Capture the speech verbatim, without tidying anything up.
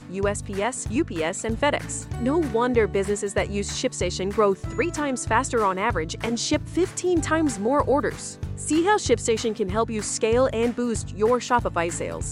U S P S, U P S, and FedEx. No wonder businesses that use ShipStation grow three times faster on average and ship fifteen times more orders. See how ShipStation can help you scale and boost your Shopify sales.